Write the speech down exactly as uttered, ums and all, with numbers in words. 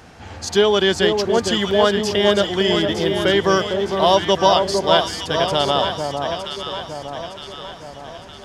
Still, it is a twenty-one ten lead in favor of the Bucks. Let's take a timeout.